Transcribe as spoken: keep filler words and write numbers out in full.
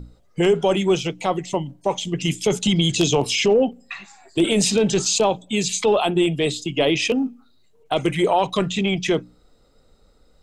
Her body was recovered from approximately fifty meters offshore. The incident itself is still under investigation, uh, but we are continuing to